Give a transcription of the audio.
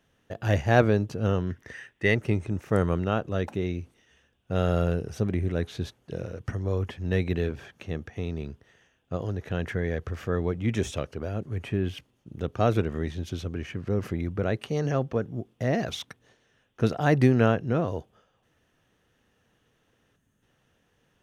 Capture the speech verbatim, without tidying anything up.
I haven't. Um, Dan can confirm. I'm not like a uh, somebody who likes to uh, promote negative campaigning. Uh, on the contrary, I prefer what you just talked about, which is the positive reasons that somebody should vote for you. But I can't help but ask, because I do not know.